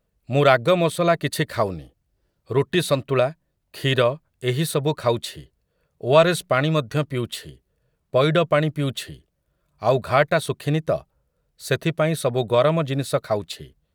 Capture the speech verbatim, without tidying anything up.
ମୁଁ ରାଗମସଲା କିଛି ଖାଉନି, ରୁଟି ସନ୍ତୁଳା, କ୍ଷୀର ଏହିସବୁ ଖାଉଛି, ଓ ଆର୍ ଏସ୍ ପାଣି ମଧ୍ୟ ପିଉଛି, ପଇଡ଼ ପାଣି ପିଉଛି, ଆଉ ଘା'ଟା ଶୁଖିନି ତ, ସେଥିପାଇଁ ସବୁ ଗରମ ଜିନିଷ ଖାଉଛି ।